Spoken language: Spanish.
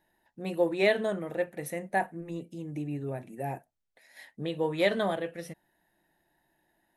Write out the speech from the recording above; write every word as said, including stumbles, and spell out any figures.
Mi gobierno no representa mi individualidad. Mi gobierno va a representar